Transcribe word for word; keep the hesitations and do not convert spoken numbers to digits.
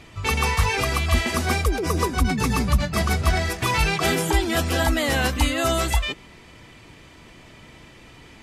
En sueño aclamé a Dios.